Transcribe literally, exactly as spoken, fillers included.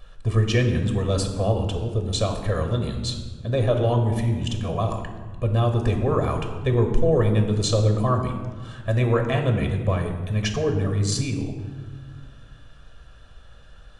The Virginians were less volatile than the South Carolinians, and they had long refused to go out. But now that they were out, they were pouring into the Southern army, and they were animated by an extraordinary zeal.